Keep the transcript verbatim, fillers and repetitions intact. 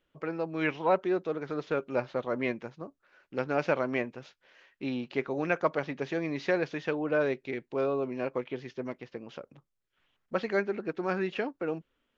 aprendo muy rápido todo lo que son las, her- las herramientas, ¿no? Las nuevas herramientas. Y que con una capacitación inicial estoy segura de que puedo dominar cualquier sistema que estén usando. Básicamente lo que tú me has dicho, pero un